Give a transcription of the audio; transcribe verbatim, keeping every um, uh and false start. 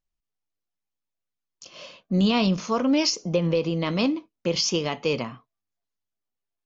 N'hi ha informes d'enverinament per ciguatera.